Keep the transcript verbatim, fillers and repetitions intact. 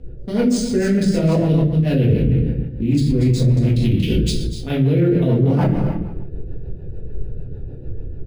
Experiments are all competitive. These grades are my teachers. I learned a lot.